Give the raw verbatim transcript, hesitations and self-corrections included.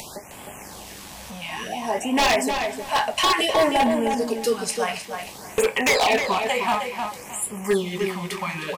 Yeah, do you know, so apparently all London has got toilets like, like, they have really cool toilets.